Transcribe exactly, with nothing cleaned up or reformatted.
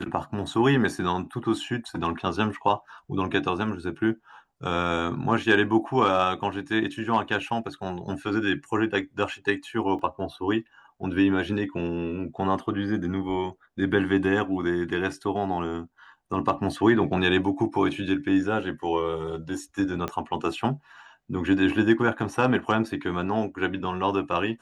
c'est le parc Montsouris, mais c'est dans, tout au sud, c'est dans le quinzième, je crois, ou dans le quatorzième, je sais plus. Euh, moi, j'y allais beaucoup à, quand j'étais étudiant à Cachan, parce qu'on on faisait des projets d'architecture au parc Montsouris. On devait imaginer qu'on qu'on introduisait des nouveaux, des belvédères ou des, des restaurants dans le, dans le parc Montsouris. Donc, on y allait beaucoup pour étudier le paysage et pour euh, décider de notre implantation. Donc, j'ai, je l'ai découvert comme ça, mais le problème, c'est que maintenant que j'habite dans le nord de Paris,